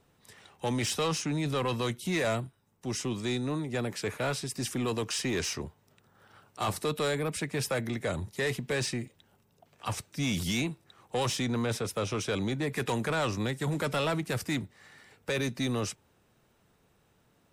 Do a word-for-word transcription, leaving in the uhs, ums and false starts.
Ο μισθός σου είναι η δωροδοκία που σου δίνουν για να ξεχάσεις τις φιλοδοξίες σου. Αυτό το έγραψε και στα αγγλικά. Και έχει πέσει αυτή η γη, όσοι είναι μέσα στα social media και τον κράζουν και έχουν καταλάβει και αυτοί περί τίνος